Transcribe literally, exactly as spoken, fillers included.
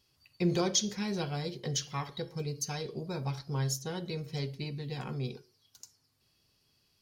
Im Deutschen Kaiserreich entsprach der Polizei-Oberwachtmeister dem Feldwebel der Armee.